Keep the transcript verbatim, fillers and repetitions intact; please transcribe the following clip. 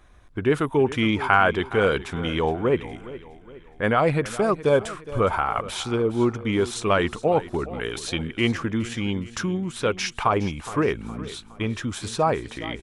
The difficulty had occurred to me already, and I had felt that perhaps there would be a slight awkwardness in introducing two such tiny friends into society.